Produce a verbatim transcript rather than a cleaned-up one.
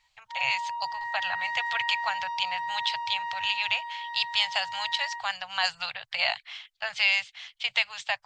Siempre es ocupar la mente porque cuando tienes mucho tiempo libre y piensas mucho es cuando más duro te da. Entonces, si te gusta